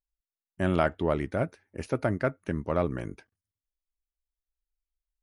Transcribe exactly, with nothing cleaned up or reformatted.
En l'actualitat està tancat temporalment.